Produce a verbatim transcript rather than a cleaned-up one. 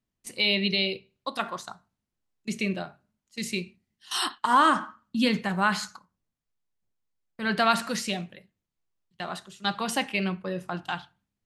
eh, diré otra cosa distinta. Sí, sí. Ah, y el tabasco. Pero el tabasco siempre. El tabasco es una cosa que no puede faltar.